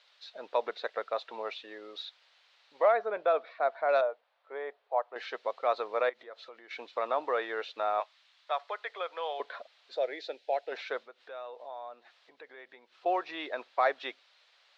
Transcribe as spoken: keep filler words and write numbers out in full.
and public sector customers use. Verizon and Dell have had a great partnership across a variety of solutions for a number of years now. Of particular note is our recent partnership with Dell on integrating four G and five G